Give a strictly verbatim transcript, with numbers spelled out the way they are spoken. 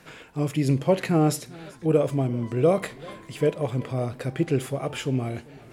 auf diesem Podcast oder auf meinem Blog. Ich werde auch ein paar Kapitel vorab schon mal